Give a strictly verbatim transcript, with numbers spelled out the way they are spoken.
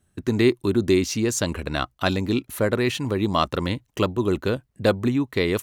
രാജ്യത്തിന്റെ ഒരു ദേശീയ സംഘടന അല്ലെങ്കിൽ ഫെഡറേഷൻ വഴി മാത്രമേ ക്ലബ്ബുകൾക്ക് ഡബ്ല്യുകെഎഫ്